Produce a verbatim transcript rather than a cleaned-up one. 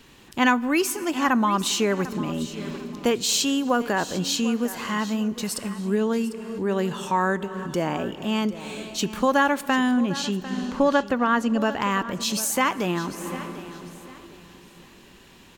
And I recently had a mom share with me that she woke up and she was having just a really, really hard day. And she pulled out her phone and she pulled up the Rising Above app and she sat down